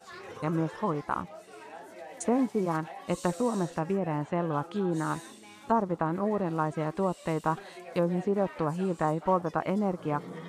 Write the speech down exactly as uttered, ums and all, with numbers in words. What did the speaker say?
ja myös hoitaa. Sen sijaan, että Suomesta viedään sellua Kiinaan, tarvitaan uudenlaisia tuotteita, joihin sidottua hiiltä ei polteta energia-